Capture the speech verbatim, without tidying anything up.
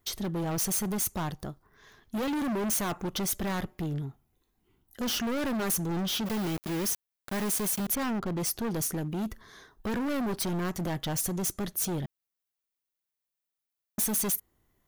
și trebuiau să se despartă. El urmând să apuce spre Arpino. Își luă rămas bun și Demetrius, care se simțea încă destul de slăbit, păru emoționat de această despărțire. Să se